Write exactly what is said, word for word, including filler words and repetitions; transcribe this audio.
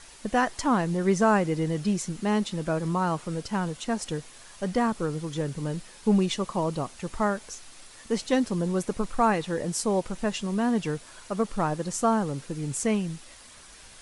At that time there resided in a decent mansion about a mile from the town of Chester a dapper little gentleman whom we shall call Doctor Parkes. This gentleman was the proprietor and sole professional manager of a private asylum for the insane.